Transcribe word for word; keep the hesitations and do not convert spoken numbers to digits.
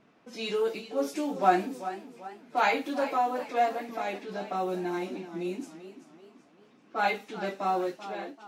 zero equals to one, five to the power twelve and five to the power nine, it means five to the power twelve.